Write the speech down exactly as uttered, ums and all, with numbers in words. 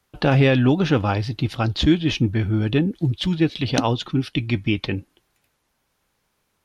daher logischerweise die französischen Behörden um zusätzliche Auskünfte gebeten.